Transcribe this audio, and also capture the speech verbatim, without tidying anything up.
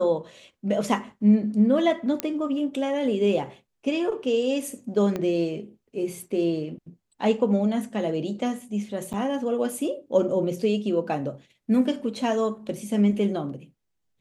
o, me- o sea, n- no la, no tengo bien clara la idea. Creo que es donde este, hay como unas calaveritas disfrazadas o algo así, o, o me estoy equivocando. Nunca he escuchado precisamente el nombre.